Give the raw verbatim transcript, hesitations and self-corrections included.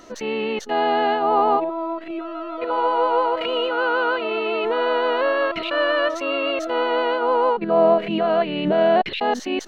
Gloria in excelsis